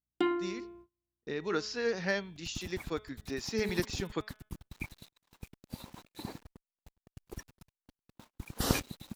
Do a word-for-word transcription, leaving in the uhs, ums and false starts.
değil. E, burası hem dişçilik fakültesi hem iletişim fakültesi.